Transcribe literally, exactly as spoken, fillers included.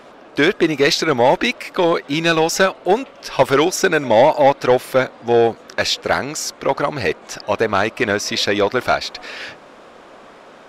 Dort bin ich gestern am Abend reinhören und habe von aussen einen Mann angetroffen, der ein strenges Programm hat an dem eidgenössischen Jodlerfest.